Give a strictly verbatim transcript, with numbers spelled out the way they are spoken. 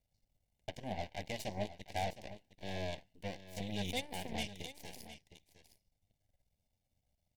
I don't know, I, I guess I like the character, uh, but for me, the thing for me,